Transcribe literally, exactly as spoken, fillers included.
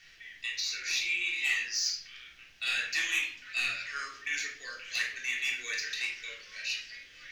And so she is uh, doing uh, her news report like when the Amoeboids are taking over the vegetables.